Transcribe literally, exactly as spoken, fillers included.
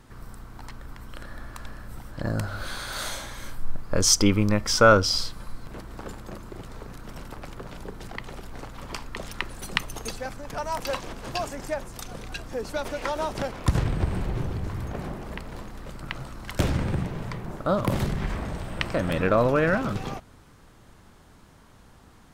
Uh, as Stevie Nicks says. Ich werfe eine Granate! Vorsicht jetzt! Ich werfe eine Granate! Oh. Okay, I made it all the way around.